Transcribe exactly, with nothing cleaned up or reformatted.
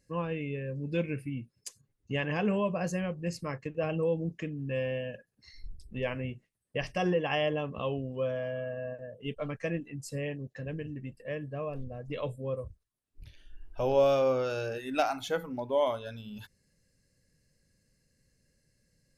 الصناعي مضر فيه. يعني هل هو بقى زي ما بنسمع كده، هل هو ممكن آه، يعني يحتل العالم، او آه، يبقى مكان الانسان والكلام اللي بيتقال ده، ولا دي افوره؟ هو لا، انا شايف الموضوع يعني